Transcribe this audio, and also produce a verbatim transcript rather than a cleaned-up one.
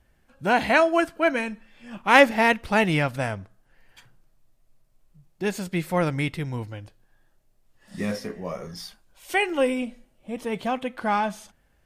The hell with women. I've had plenty of them. This is before the Me Too movement. Yes, it was. Finley hits a Celtic cross